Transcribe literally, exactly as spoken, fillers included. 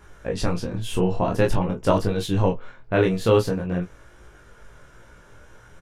来向神说话，在早晨的时候来领受神的能